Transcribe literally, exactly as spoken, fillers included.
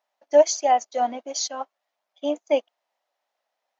داشتی از جانب شاه که این